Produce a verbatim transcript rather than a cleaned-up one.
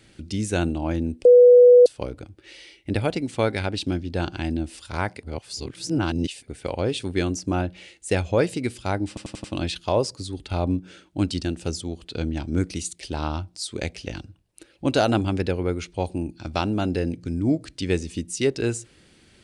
dieser neuen Folge. In der heutigen Folge habe ich mal wieder eine Frage für euch, wo wir uns mal sehr häufige Fragen von, von euch rausgesucht haben und die dann versucht, ähm, ja, möglichst klar zu erklären. Unter anderem haben wir darüber gesprochen, wann man denn genug diversifiziert ist,